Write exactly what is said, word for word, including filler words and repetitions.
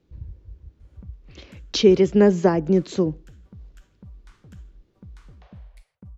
через на задницу